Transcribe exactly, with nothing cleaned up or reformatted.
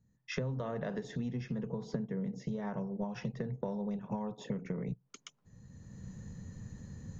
Schell died at the Swedish Medical Center in Seattle, Washington following heart surgery.